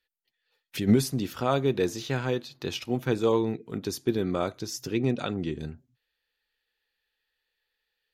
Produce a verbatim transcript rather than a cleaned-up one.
Wir müssen die Frage der Sicherheit, der Stromversorgung und des Binnenmarktes dringend angehen.